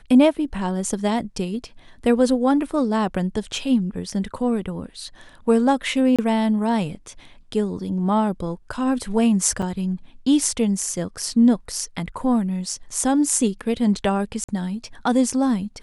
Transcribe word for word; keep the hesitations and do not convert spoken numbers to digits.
In every palace of that date there was a wonderful labyrinth of chambers and corridors, where luxury ran riot, gilding, marble, carved wainscoting, eastern silks, nooks and corners, some secret and dark as night, others light,